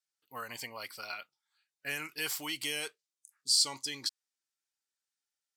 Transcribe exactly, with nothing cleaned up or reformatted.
or anything like that. And if we get something